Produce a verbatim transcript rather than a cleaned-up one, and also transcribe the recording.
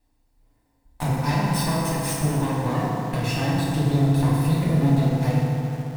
Am einundzwanzigsten Januar erscheint die Biographie über den